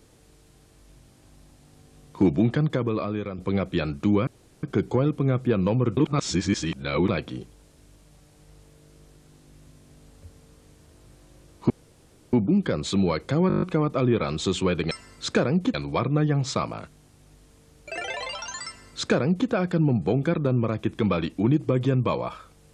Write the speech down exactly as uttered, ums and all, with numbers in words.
Hubungkan kabel aliran pengapian dua ke koil pengapian nomor dua sisi daun lagi. Hubungkan semua kawat-kawat aliran sesuai dengan sekarang kita warna yang sama. Sekarang kita akan membongkar dan merakit kembali unit bagian bawah.